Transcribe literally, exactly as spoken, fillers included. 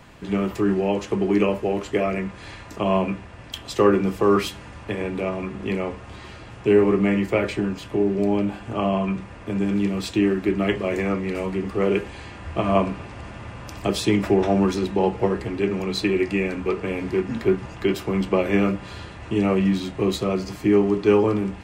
You know, three walks, a couple leadoff walks got him. Um, started in the first, and, um, you know, they're able to manufacture and score one. Um, and then, you know, Steer, good night by him, you know, give him credit. Um, I've seen four homers in this ballpark and didn't want to see it again, but, man, good good, good swings by him. You know, he uses both sides of the field with Dylan. And